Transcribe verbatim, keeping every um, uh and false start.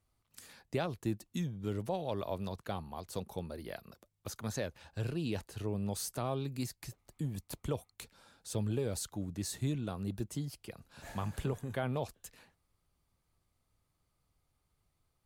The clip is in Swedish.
Det är alltid ett urval av något gammalt som kommer igen. Vad ska man säga? Ett retronostalgiskt utplock som lösgodishyllan i butiken. Man plockar något.